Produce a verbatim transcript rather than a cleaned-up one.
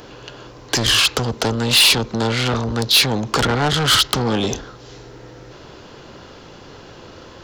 Ты что-то насчет нажал на чем, кража что ли?